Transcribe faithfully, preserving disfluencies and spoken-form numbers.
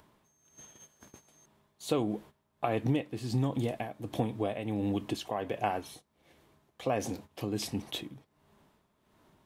So, I admit this is not yet at the point where anyone would describe it as pleasant to listen to.